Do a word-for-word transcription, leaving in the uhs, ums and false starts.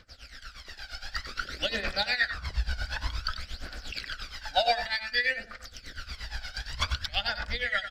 Look at that. Lower back here. Up here.